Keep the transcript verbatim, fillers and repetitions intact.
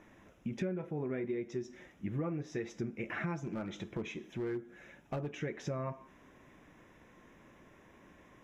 You turned off all the radiators, you've run the system, it hasn't managed to push it through. Other tricks are